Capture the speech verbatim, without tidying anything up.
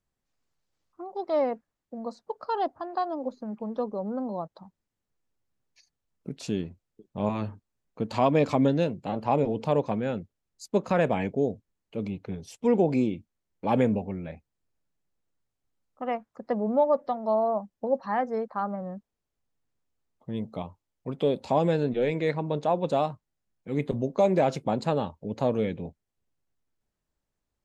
한국에 뭔가 스포카를 판다는 곳은 본 적이 없는 것 같아. 그치. 아, 그 다음에 가면은, 난 다음에 오타로 가면 스프카레 말고 저기 그 숯불고기 라멘 먹을래. 그래, 그때 못 먹었던 거 먹어봐야지, 다음에는. 그러니까. 우리 또 다음에는 여행 계획 한번 짜보자. 여기 또 못 가는 데 아직 많잖아. 오타루에도.